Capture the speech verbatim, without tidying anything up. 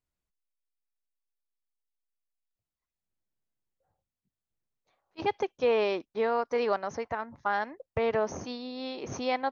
Fíjate que yo te digo, no soy tan fan, pero sí, sí he notado